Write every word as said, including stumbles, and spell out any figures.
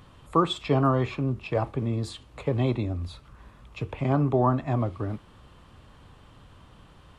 First-generation Japanese Canadians, Japan-born emigrant,